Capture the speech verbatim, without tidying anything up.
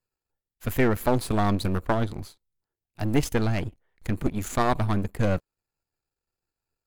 for fear of false alarms and reprisals, and this delay can put you far behind the curve